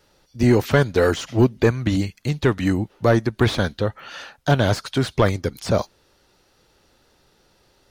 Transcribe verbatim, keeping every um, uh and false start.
The offenders would then be interviewed by the presenter and asked to explain themselves.